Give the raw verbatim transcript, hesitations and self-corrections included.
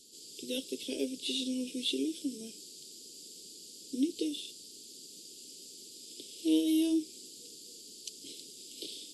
Ik dacht, ik ga eventjes een half uurtje liggen, maar niet dus. Hé, hey, joh.